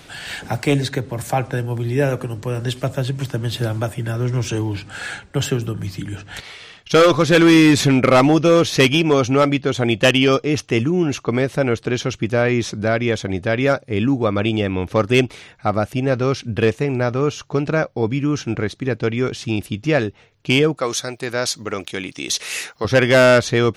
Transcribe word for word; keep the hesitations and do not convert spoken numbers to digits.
Aqueles que por falta de mobilidade ou que non podan desplazarse, pois tamén serán vacinados nos seus, nos seus domicilios. Son José Luis Ramudo. Seguimos no ámbito sanitario. Este luns comeza nos tres hospitais da área sanitaria, en Lugo, A Mariña e Monforte, a vacina dos recén nados contra o virus respiratorio sincitial, que é o causante das bronquiolitis. O Sergas e o